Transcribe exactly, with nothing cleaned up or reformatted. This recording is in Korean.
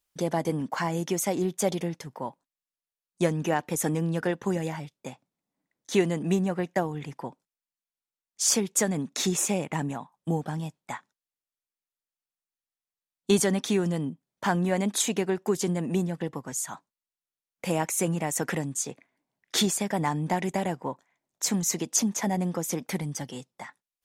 받은 과외교사 일자리를 두고 연교 앞에서 능력을 보여야 할 때 기우는 민혁을 떠올리고 실전은 기세라며 모방했다. 이전에 기우는 박유하는 취객을 꾸짖는 민혁을 보고서 대학생이라서 그런지 기세가 남다르다라고 충숙이 칭찬하는 것을 들은 적이 있다.